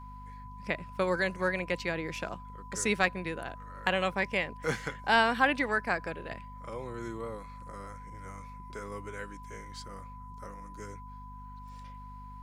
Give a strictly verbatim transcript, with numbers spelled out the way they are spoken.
Okay, but we're gonna we're gonna get you out of your shell. Okay. We'll see if I can do that. Right. I don't know if I can. uh, how did your workout go today? Oh, it went really well. Uh, you know, did a little bit of everything, so I thought it went good.